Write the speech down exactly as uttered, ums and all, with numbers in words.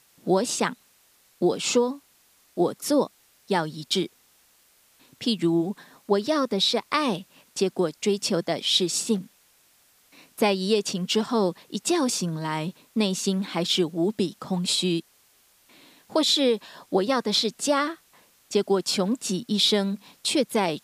我想、我说、我做要一致。譬如我要的是爱，结果追求的是性。在一夜情之后，一觉醒来，内心还是无比空虚。或是我要的是家，结果穷极一生，却在